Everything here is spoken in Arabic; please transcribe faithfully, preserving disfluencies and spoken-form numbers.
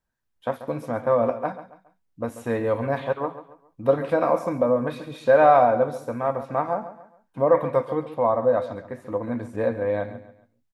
مش عارف تكون سمعتها ولا لأ، بس هي أغنية حلوة لدرجة إن أنا أصلا ببقى ماشي في الشارع لابس السماعة بسمعها. مرة كنت اتخبط في العربية عشان ركزت في الأغنية بالزيادة يعني.